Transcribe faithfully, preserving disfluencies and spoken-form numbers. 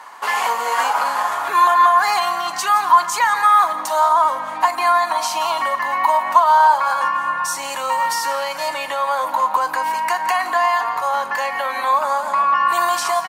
Mama wewe ni chungu cha moto, hadi wanashindwa kukopoa. Siruhusu wenye midomo kwa kafika kando yako akadonoa. Nimesha